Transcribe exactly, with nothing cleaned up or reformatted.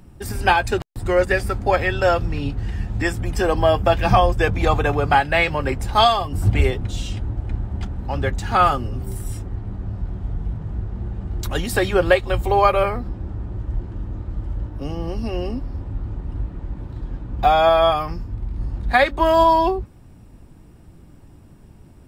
This is not to those girls that support and love me. This be to the motherfucking hoes that be over there with my name on their tongues, bitch. On their tongues. Oh, you say you in Lakeland, Florida? Mm-hmm. Um, hey, boo.